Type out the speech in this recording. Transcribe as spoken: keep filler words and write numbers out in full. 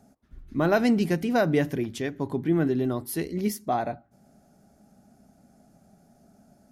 Ma la vendicativa Beatrice, poco prima delle nozze, gli spara.